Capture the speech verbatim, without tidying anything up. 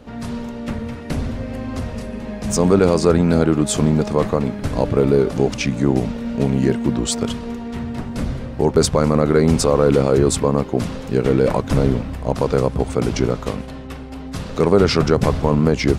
Ծնվել է հազար ինը հարյուր ութսունինը թվականին, ապրել է Ողջի գյուղում, ունի երկու դուստր։ Որպես պայմանագրային ծառայել է հայոց բանակում, եղել է ակնայում, ապա տեղափոխվել է ջրական։ Կռվել է շրջափակման մեջ և